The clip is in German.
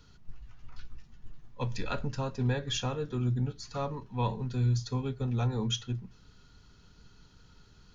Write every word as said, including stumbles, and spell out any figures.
Ob die Attentate mehr geschadet oder genutzt haben, war unter Historikern lange umstritten.